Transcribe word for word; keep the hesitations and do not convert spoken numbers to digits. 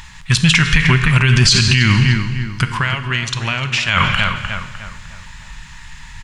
As Mister Pickwick uttered this adieu, the crowd raised a loud shout.